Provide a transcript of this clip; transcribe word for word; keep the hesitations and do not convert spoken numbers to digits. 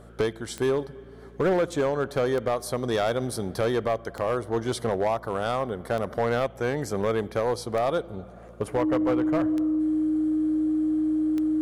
Bakersfield. We're going to let the owner tell you about some of the items and tell you about the cars. We're just going to walk around and kind of point out things and let him tell us about it. And let's walk up by the car.